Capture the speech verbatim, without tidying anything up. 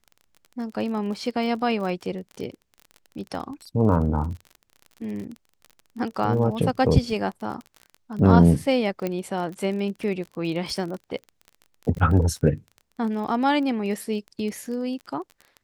なんか今虫がやばい湧いてるって見た？そうなんだ。うん。なんかあの、これは大ちょっと、阪知事がさ、あの、アースうん。製薬にさ、全面協力を依頼したんだって。なんだそれ。あの、あまりにも輸水、輸水化